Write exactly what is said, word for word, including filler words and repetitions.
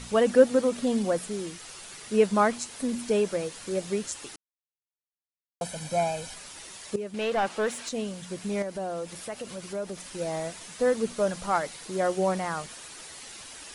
What a good little king was he! We have marched since daybreak, we have reached the welcome day. We have made our first change with Mirabeau, the second with Robespierre, the third with Bonaparte. We are worn out.